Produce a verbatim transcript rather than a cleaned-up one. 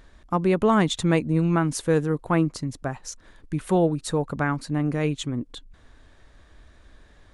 I'll be obliged to make the young man's further acquaintance, Bess, before we talk about an engagement."